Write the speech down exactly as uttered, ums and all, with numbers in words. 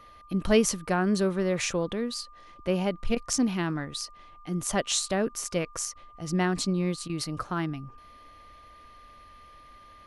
In place of guns over their shoulders, they had picks and hammers, and such stout sticks as mountaineers use in climbing.